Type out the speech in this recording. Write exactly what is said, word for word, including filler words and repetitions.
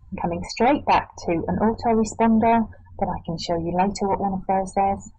I'm coming straight back to an autoresponder, but I can show you later what one of those says.